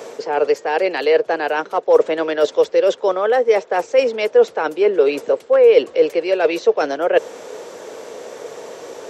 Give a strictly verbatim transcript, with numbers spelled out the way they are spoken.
A pesar de estar en alerta naranja por fenómenos costeros con olas de hasta seis metros, también lo hizo. Fue él el que dio el aviso cuando no